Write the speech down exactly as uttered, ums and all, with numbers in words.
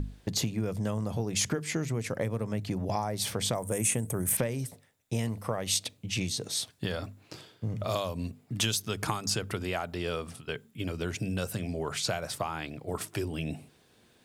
But so you have known the Holy Scriptures, which are able to make you wise for salvation through faith in Christ Jesus. Yeah. Mm-hmm. Um, just the concept or the idea of, that, you know, there's nothing more satisfying or filling